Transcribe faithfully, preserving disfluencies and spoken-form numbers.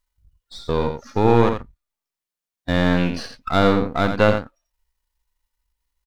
So four, and I at that